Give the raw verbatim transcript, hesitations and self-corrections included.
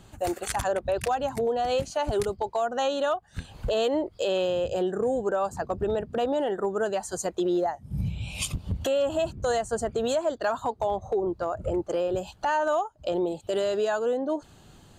de empresas agropecuarias, una de ellas, el Grupo Cordeiro, en eh, el rubro, sacó primer premio en el rubro de asociatividad. ¿Qué es esto de asociatividad? Es el trabajo conjunto entre el Estado, el Ministerio de Bioagroindustria,